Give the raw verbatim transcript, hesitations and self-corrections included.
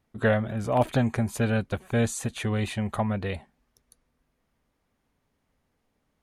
program is often considered the first situation comedy.